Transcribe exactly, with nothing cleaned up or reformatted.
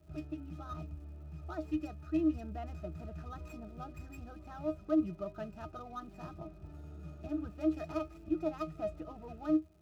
fifty-five. Plus, you get premium benefits at a collection of luxury hotels when you book on Capital One Travel. And with Venture X, you get access to over one